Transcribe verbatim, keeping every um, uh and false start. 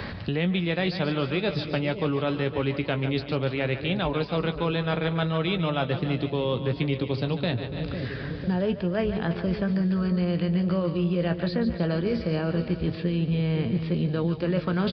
Lehen bilera Isabel Rodríguez, Espainiako lurralde politika ministro berriarekin, aurrez aurreko lehen harreman hori nola definituko, definituko zenuke? Nadeitu bai, atzo izan genuen lehenengo bilera presentzial hori, ze aurretik hitz egin dugu telefonoz.